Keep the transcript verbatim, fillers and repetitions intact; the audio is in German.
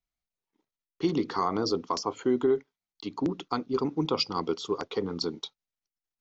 Pelikane sind Wasservögel, die gut an ihrem Unterschnabel zu erkennen sind.